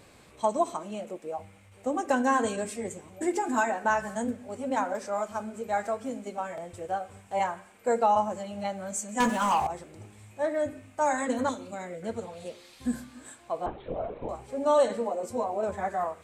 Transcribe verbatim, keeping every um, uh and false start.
好多行业都不要，多么尴尬的一个事情。就是正常人吧，可能我填表的时候，他们这边招聘这帮人觉得，哎呀，个儿高好像应该能形象挺好啊什么的。但是到人领导一块儿，人家不同意，好吧，是我的错，身高也是我的错，我有啥招？